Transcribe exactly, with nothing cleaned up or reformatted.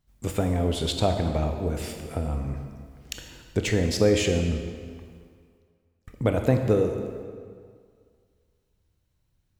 the thing I was just talking about with um, the translation. But I think the